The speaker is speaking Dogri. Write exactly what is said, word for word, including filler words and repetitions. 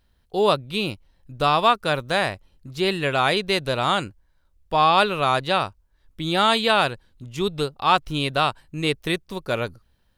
ओह् अग्गें दाह्‌वा करदा ऐ जे लड़ाई दे दुरान पाल राजा पंजाह् ज्हार जुद्ध हाथियें दा नेतृत्व करग।